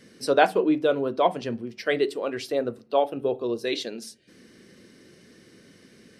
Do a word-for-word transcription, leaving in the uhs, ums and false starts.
So that's what we've done with Dolphin Gym. We've trained it to understand the dolphin vocalizations.